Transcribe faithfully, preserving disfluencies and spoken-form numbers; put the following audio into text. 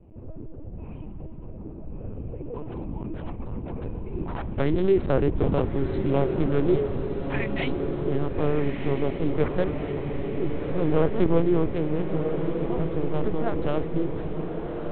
Finally साढ़े चौदह सौ स्लॉट की बनी। यहाँ पर चौदह सौ इकहत्तर की बनी होते हुए चौदह सौ पचास की